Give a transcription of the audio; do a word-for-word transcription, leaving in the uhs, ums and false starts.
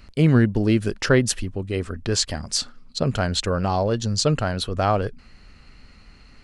Amory believed that tradespeople gave her discounts, sometimes to her knowledge and sometimes without it.